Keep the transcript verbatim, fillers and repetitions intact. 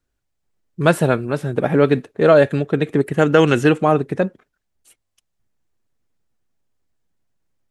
مثلا مثلا تبقى حلوه جدا. ايه رايك ممكن نكتب الكتاب ده وننزله في معرض الكتاب؟